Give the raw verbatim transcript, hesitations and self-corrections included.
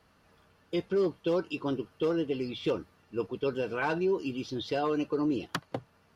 Es productor y conductor de televisión, locutor de radio y licenciado en Economía.